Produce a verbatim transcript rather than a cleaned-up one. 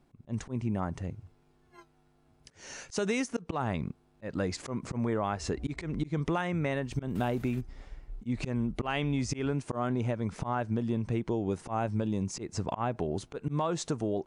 in twenty nineteen. So there's the blame, at least from, from where I sit. You can you can blame management, maybe. You can blame New Zealand for only having five million people with five million sets of eyeballs. But most of all,